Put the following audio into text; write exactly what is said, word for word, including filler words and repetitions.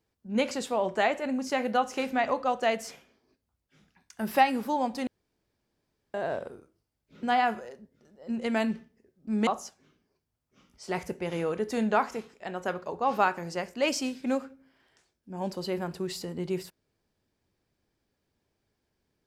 niks is voor altijd. En ik moet zeggen, dat geeft mij ook altijd een fijn gevoel. Want toen uh, nou ja, in, in mijn had, slechte periode, toen dacht ik, en dat heb ik ook al vaker gezegd, Lacey, genoeg. Mijn hond was even aan het hoesten. Die heeft